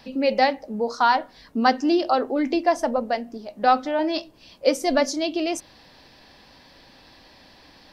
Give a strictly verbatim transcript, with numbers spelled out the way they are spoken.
में दर्द, बुखार, मतली और उल्टी का सबब बनती है। डॉक्टरों ने इससे बचने के लिए